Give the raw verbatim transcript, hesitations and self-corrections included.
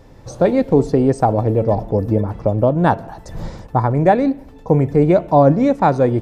راستای توسعه سواحل راهبردی مکران را ندارد و همین دلیل کمیته عالی فضای